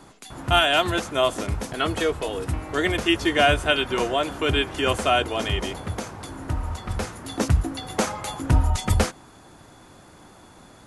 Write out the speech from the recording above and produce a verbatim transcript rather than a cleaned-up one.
Hi, I'm Rhys Nelson. And I'm Joe Foley. We're going to teach you guys how to do a one-footed heel side one eighty.